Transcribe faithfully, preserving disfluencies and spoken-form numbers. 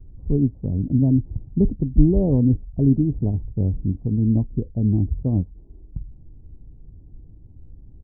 freeze frame, and then look at the blur on this L E D flash version from the Nokia N ninety-five.